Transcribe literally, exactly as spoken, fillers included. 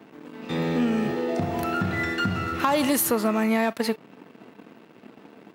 Hmm. Hayırlısı o zaman ya, yapacak.